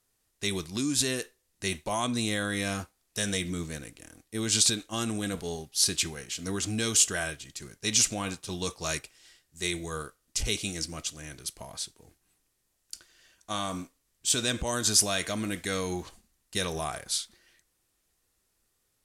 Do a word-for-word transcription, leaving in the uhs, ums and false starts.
They would lose it. They'd bomb the area. Then they'd move in again. It was just an unwinnable situation. There was no strategy to it. They just wanted it to look like they were taking as much land as possible. Um, so then Barnes is like, I'm going to go get Elias.